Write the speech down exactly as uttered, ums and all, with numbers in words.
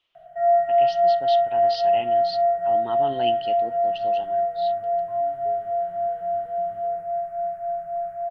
Aquestes vesprades serenes calmaven la inquietud dels dos amants.